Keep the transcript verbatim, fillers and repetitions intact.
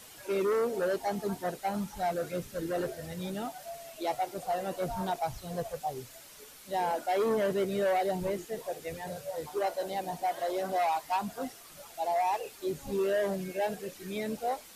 Perú le dé tanta importancia a lo que es el vóley femenino y aparte sabemos que es una pasión de este país. Mira, al país he venido varias veces porque me han, el Club Atenea me está trayendo a campus para dar y sí veo un gran crecimiento